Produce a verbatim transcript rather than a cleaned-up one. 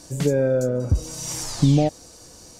The more